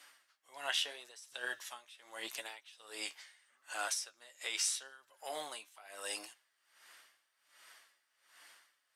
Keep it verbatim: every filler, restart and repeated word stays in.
we want to show you this third function where you can actually uh, submit a serve-only filing